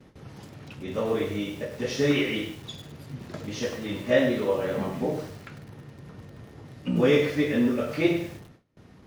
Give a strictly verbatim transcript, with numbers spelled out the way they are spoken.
بدوره التشريعي بشكل كامل وغير منطوق. ويكفي أن نؤكد